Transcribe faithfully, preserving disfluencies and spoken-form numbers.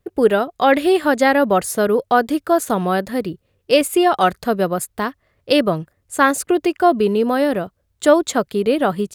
ପୁର ଅଢ଼େଇ ହଜାର ବର୍ଷରୁ ଅଧିକ ସମୟ ଧରି ଏସୀୟ ଅର୍ଥବ୍ୟବସ୍ଥା ଏବଂ ସାଂସ୍କୃତିକ ବିନିମୟର ଚୌଛକିରେ ରହିଛି ।